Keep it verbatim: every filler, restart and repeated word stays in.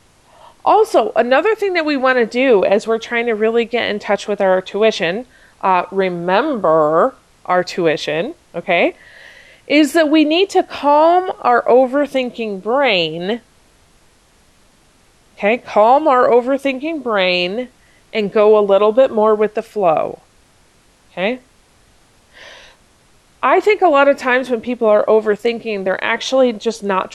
Also, another thing that we want to do as we're trying to really get in touch with our tuition, uh, remember our tuition, okay, is that we need to calm our overthinking brain, okay, calm our overthinking brain and go a little bit more with the flow, okay? I think a lot of times when people are overthinking, they're actually just not